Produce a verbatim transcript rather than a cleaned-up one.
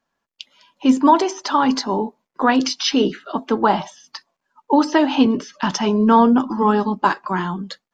His modest title, Great Chief of the West, also hints at a non-royal background.